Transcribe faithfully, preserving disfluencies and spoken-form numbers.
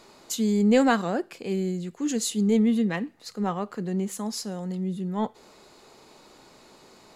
Je suis née au Maroc et du coup je suis née musulmane, puisqu'au Maroc de naissance on est musulman.